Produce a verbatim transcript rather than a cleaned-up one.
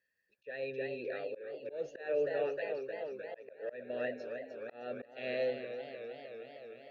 Jamie, uh, was that or not? That was that. Roy Mines, um, and